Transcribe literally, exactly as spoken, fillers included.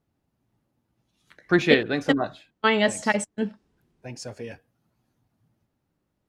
Appreciate it. Thanks so much. Joining us, Tyson. Thanks, Sophia.